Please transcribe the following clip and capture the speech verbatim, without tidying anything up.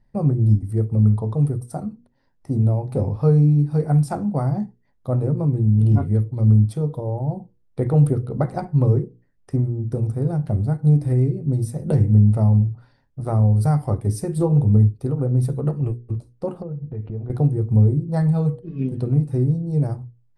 mà mình nghỉ việc mà mình có công việc sẵn thì nó kiểu hơi hơi ăn sẵn quá ấy. Còn nếu mà mình nghỉ việc mà mình chưa có cái công việc backup mới thì mình tưởng thấy là cảm giác như thế mình sẽ đẩy mình vào vào ra khỏi cái safe zone của mình, thì lúc đấy mình sẽ có động lực tốt hơn để kiếm cái công việc mới nhanh hơn. Ừ. Thì Tuấn Huy thấy như nào?